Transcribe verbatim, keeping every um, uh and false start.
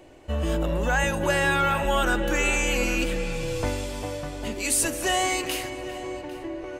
I'm right where I wanna be. Used to think